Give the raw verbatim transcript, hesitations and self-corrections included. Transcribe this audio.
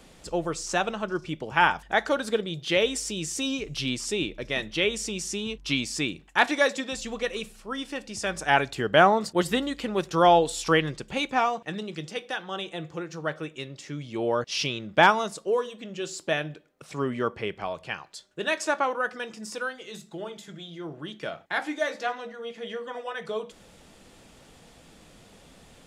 over seven hundred people have. That code is going to be J C C G C. Again, J C C G C. After you guys do this, you will get a free fifty cents added to your balance, which then you can withdraw straight into PayPal, and then you can take that money and put it directly into your Shein balance, or you can just spend through your PayPal account. The next step I would recommend considering is going to be Eureka. After you guys download Eureka, you're going to want to go to